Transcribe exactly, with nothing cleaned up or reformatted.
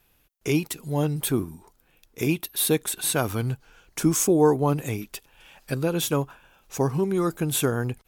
eight one two, eight six seven, two four one eight, and let us know for whom you are concerned